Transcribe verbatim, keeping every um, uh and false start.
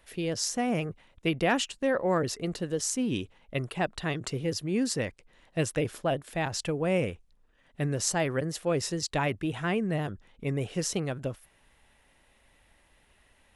Phias sang, they dashed their oars into the sea and kept time to his music as they fled fast away. And the sirens' voices died behind them in the hissing of the